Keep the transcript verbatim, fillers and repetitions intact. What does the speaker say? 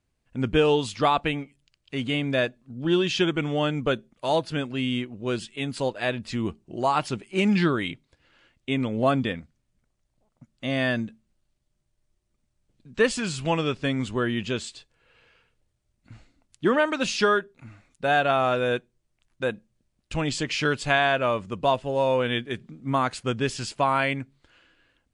And the Bills dropping a game that really should have been won, but ultimately was insult added to lots of injury in London. And this is one of the things where you just, you remember the shirt that uh, that that twenty-six Shirts had of the Buffalo, and it, it mocks the "This is fine."